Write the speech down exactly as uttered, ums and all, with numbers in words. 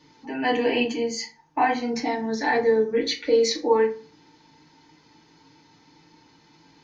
In the Middle Ages, Argentan was either a rich place or